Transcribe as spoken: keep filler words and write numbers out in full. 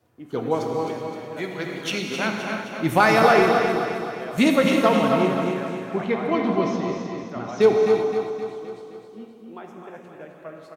que eu gosto muito, vivo repetindo, né? E vai ela aí. Viva de tal maneira, porque quando você nasceu, mais interatividade para isso.